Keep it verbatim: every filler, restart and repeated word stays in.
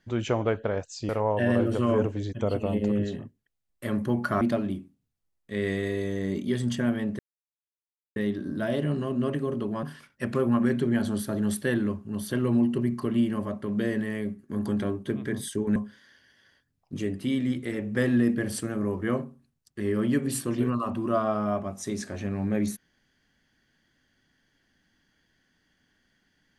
diciamo dai prezzi, però Eh, vorrei lo davvero so, visitare tanto l'isola. perché è un po' capita lì. E io sinceramente l'aereo non, non ricordo quando, e poi come abbiamo detto prima sono stati in ostello, un ostello molto piccolino, fatto bene, ho incontrato tutte Mhm. persone gentili e belle persone proprio. E io io ho visto lì Sì. una natura pazzesca, cioè non ho mai visto